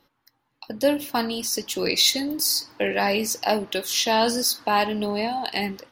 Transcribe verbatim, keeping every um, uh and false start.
Other funny situations arise out of Shaz's paranoia and